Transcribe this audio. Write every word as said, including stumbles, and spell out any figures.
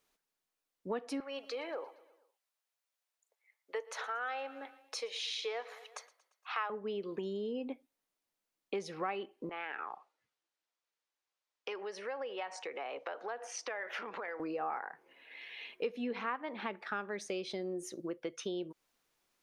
What do we do? The time to shift how we lead is right now. It was really yesterday, but let's start from where we are. If you haven't had conversations with the team